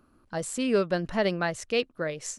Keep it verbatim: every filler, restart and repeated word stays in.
I see you have been petting my scapegrace.